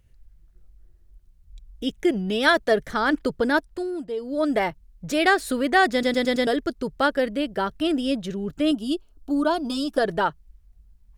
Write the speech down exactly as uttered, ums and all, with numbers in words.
इक नेहा तरखान तुप्पना धूं देऊ होंदा ऐ जेह्ड़ा सुविधाजनक विकल्प तुप्पा करदे गाह्कें दियें जरूरतें गी पूरा नेईं करदा।